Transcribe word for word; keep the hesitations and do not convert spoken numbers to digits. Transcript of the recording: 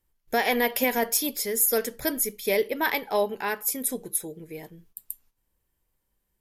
Bei einer Keratitis sollte prinzipiell immer ein Augenarzt hinzugezogen werden.